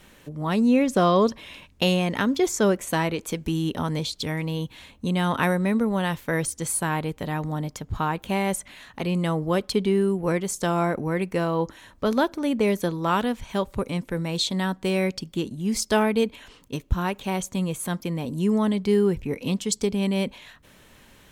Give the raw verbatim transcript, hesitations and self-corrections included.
one years old, and I'm just so excited to be on this journey. You know, I remember when I first decided that I wanted to podcast, I didn't know what to do, where to start, where to go, but luckily there's a lot of helpful information out there to get you started. If podcasting is something that you want to do, if you're interested in it,